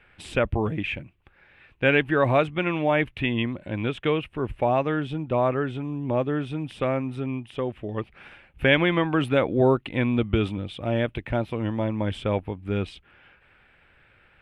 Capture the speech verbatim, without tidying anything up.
separation. That if you're a husband and wife team, and this goes for fathers and daughters and mothers and sons and so forth, family members that work in the business, I have to constantly remind myself of this.